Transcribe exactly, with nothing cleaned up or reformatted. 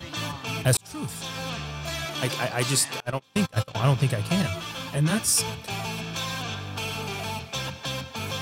as truth. I, I, I just, I don't think, I don't think I can. And that's,